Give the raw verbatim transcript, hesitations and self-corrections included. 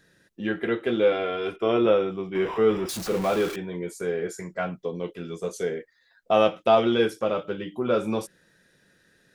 Yo creo que la, todos la- los videojuegos de Super Mario tienen ese, ese encanto, ¿no? Que los hace adaptables para películas. No